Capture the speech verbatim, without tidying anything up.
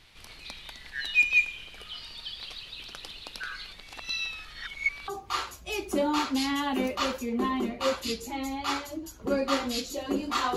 It don't matter if you're nine or if you're ten. We're gonna show you how